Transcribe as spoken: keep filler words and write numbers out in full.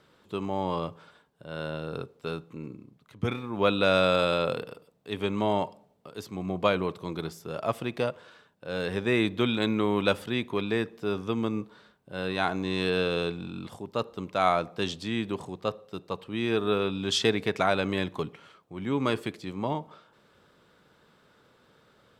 كبر ولا ايفينمون اسمه موبايل وورد كونغرس افريكا. هذا يدل انه لافريك ولات ضمن يعني الخطط متاع التجديد وخطط التطوير للشركات العالميه الكل. واليوم افكتيفمون